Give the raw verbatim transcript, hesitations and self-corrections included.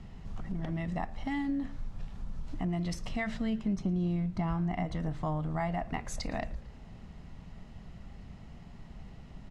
And remove that pin, and then just carefully continue down the edge of the fold right up next to it.